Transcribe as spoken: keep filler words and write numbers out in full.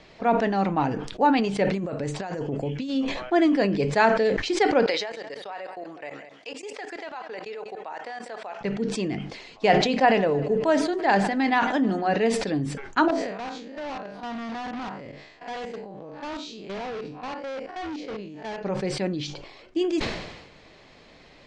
aproape normal. Oamenii se plimbă pe stradă cu copiii, mănâncă înghețată și se protejează de soare cu umbrele. Există câteva clădiri ocupate, însă foarte puține, iar cei care le ocupă sunt de asemenea în număr restrâns. Am observat și de persoane normale, care se comportau și erau în spate ca niște militari profesioniști. Din